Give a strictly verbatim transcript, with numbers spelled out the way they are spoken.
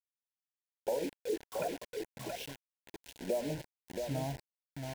Got me? Got me?